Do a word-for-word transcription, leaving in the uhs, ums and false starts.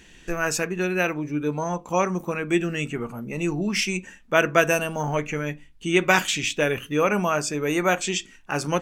مذهبی داره در وجود ما کار میکنه بدون اینکه بخوایم، یعنی هوشی بر بدن ما حاکمه که یه بخشش در اختیار ما هست و یه بخشش از ما